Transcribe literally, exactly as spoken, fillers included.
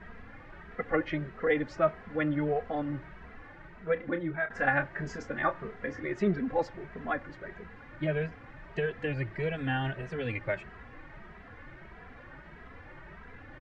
approaching creative stuff when you're on, when, when you have to have consistent output, basically. It seems impossible from my perspective. Yeah, there's, there, there's a good amount, it's a really good question.